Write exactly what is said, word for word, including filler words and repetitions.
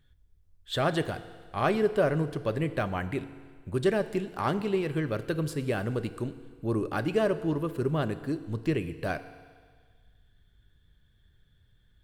ஷாஜகான் ஆயிரத்து அறுநூற்று பதினெட்டாம் ஆண்டில் குஜராத்தில் ஆங்கிலேயர்கள் வர்த்தகம் செய்ய அனுமதிக்கும் ஒரு அதிகாரப்பூர்வ ஃபிர்மானுக்கு முத்திரையிட்டார்.